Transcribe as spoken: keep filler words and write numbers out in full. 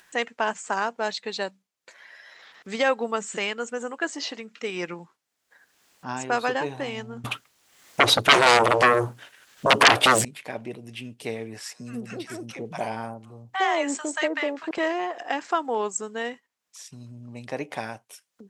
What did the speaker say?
Sempre passava, acho que eu já vi algumas cenas, mas eu nunca assisti ele inteiro. Ah, isso vai valer a pena. Eu super lembro uma partezinha de cabelo do Jim Carrey, assim, o dentezinho quebrado. É, isso eu sei bem, porque é famoso, né? Sim, bem caricato.